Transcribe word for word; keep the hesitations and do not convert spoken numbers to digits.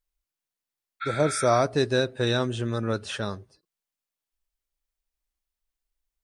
Di her saetê de peyam ji min re dişand.